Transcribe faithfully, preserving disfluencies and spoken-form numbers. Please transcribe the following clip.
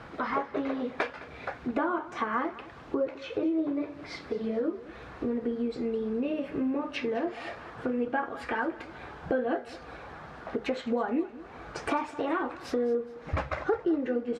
I have the dart tag, which in the next video I'm going to be using the Nerf modular from the Battle Scout bullets with just one to test it out. So hope you enjoyed this